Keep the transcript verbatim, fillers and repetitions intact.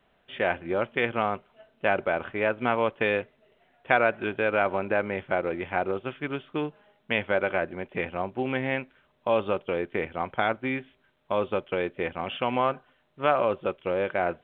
شهریار تهران در برخی از مقاطع تردد روان در محورهای هراز و فیروزکوه، محور قدیم تهران بومهن، آزادراه تهران پردیس، آزادراه تهران شمال و آزادراه غزه